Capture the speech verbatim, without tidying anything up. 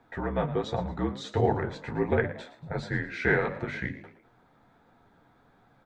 to remember some good stories to relate as he sheared the sheep.